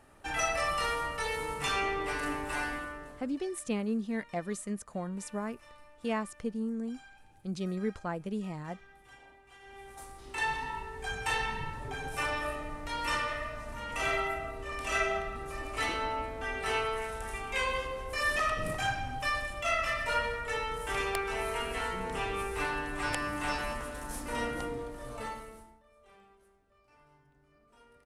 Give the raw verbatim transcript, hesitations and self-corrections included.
"Have you been standing here ever since corn was ripe?" he asked pityingly, and Jimmy replied that he had.